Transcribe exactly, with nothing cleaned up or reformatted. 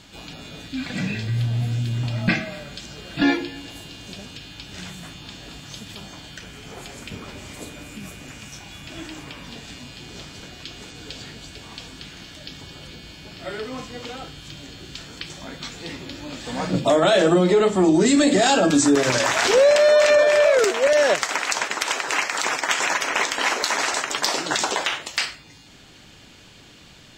All right, everyone give it up for Lee McAdams here. Woo! Yeah.